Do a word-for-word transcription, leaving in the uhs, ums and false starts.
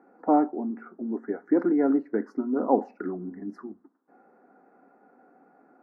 Park und ungefähr vierteljährlich wechselnde Ausstellungen hinzu.